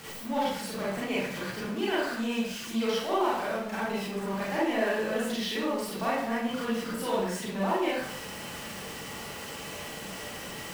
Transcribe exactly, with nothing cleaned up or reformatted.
может выступать на некоторых турнирах, и ее школа, Авиафигурная академия, разрешила выступать на неквалификационных соревнованиях.